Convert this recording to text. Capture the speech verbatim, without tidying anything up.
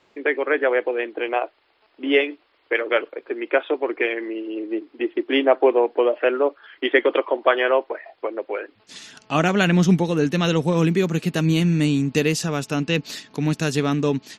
de correr ya voy a poder entrenar bien, pero claro, este es mi caso porque en mi di- disciplina puedo puedo hacerlo y sé que otros compañeros pues pues no pueden. Ahora hablaremos un poco del tema de los Juegos Olímpicos, pero es que también me interesa bastante cómo estás llevando